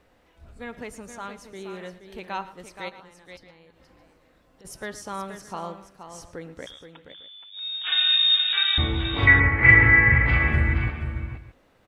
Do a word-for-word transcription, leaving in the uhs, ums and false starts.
We're going to play some songs for you to kick off this great night tonight. This first song is called Spring Break. Spring Break.